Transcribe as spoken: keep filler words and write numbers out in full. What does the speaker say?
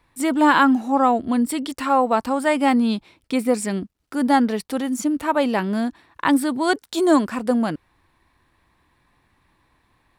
जेब्ला आं हराव मोनसे गिथाव बाथाव जायगानि गेजेरजों गोदान रेस्टुरेन्टसिम थाबायलाङो, आं जोबोद गिनो ओंखारदोंमोन।